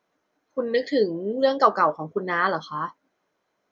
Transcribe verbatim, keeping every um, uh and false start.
คุณนึกถึงเรื่องเก่าๆของคุณน้าเหรอคะ